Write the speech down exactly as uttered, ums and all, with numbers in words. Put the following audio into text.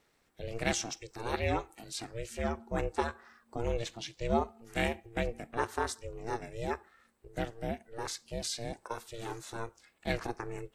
El ingreso hospitalario, el servicio cuenta con un dispositivo de veinte plazas de unidad de día, desde las que se afianza el tratamiento